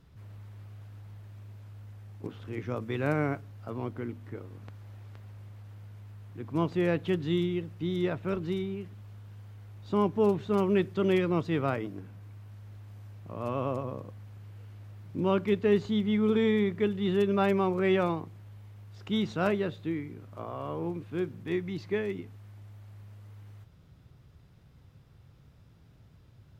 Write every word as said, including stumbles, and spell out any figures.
Ostréja Bélin avant que le cœur. De commencer à te dire, puis à faire dire, son pauvre sang venait de tonnerre dans ses veines. Ah, moi qui étais si vigoureux que le disait de même en brayant, ce qui ça y asture, ah, on me fait bébiscueil.